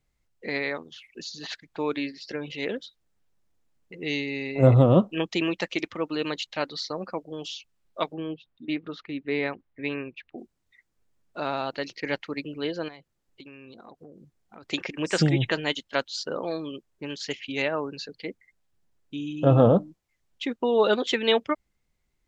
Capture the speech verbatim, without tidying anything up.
é, os- esses escritores estrangeiros. E Aham. não tem muito aquele problema de tradução que alguns, alguns livros que vêm, vêm tipo, ah, da literatura inglesa, né? Tem algum, ah, tem cri- muitas Sim. críticas, né, de tradução, de não ser fiel e não sei o quê. Aham. E, tipo, eu não tive nenhum problema.